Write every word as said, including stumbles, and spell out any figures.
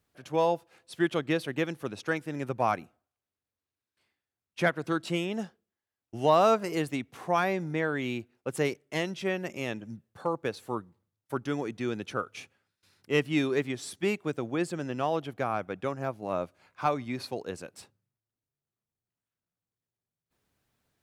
Chapter twelve, spiritual gifts are given for the strengthening of the body. Chapter thirteen, love is the primary, let's say, engine and purpose for, for doing what we do in the church. If you, if you speak with the wisdom and the knowledge of God but don't have love, how useful is it?